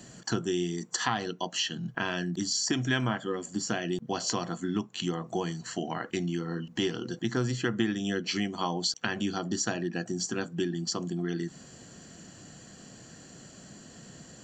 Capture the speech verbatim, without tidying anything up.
to the tile option, and it's simply a matter of deciding what sort of look you're going for in your build. Because if you're building your dream house and you have decided that instead of building something really